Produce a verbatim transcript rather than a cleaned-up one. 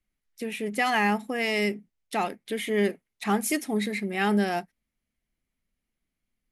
就是将来会找，就是长期从事什么样的